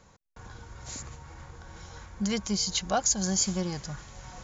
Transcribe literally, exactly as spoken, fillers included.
две тысячи баксов за сигарету